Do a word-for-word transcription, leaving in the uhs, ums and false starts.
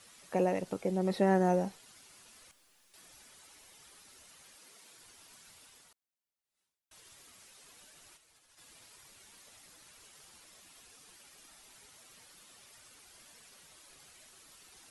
Calavera, porque no me suena nada.